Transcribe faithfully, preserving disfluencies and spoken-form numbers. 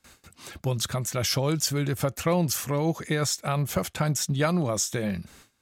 Bundeskanzler Scholz will die Vertrauensfrage erst am fünfzehnten Januar stellen.